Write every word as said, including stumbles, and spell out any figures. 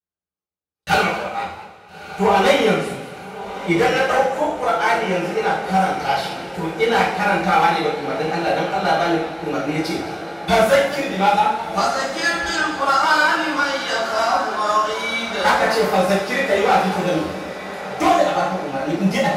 kalmar Qur'ani. To a nan yanzu idan na ɗauko Qur'ani yanzu ina karanta shi, to ina karantawa ne da umarnin Allah, dan Allah bani umarni ya ce fazakir bi maza fazakir bil Qur'ani man yakhafu wa'id. Aka ce fazakir kai wa fi dole a baka umarni in ji